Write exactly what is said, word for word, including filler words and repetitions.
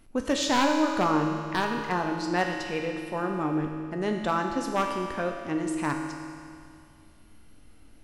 With the shadower gone, Adam Adams meditated for a moment and then donned his walking coat and his hat.